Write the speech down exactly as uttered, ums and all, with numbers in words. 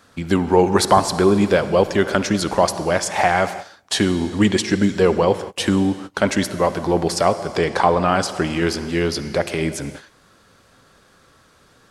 the role, responsibility that wealthier countries across the West have to redistribute their wealth to countries throughout the global South that they had colonized for years and years and decades and